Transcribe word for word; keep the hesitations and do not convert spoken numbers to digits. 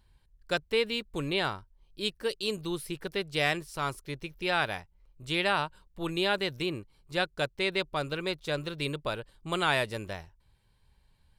कत्ते दी पुन्नेआ इक हिंदू, सिक्ख ते जैन सांस्कृतिक तेहार ऐ जेह्‌ड़ा पुन्नेआ दे दिन जां कत्ते दे पंदरमें चंद्र दिन पर मनाया जंदा ऐ।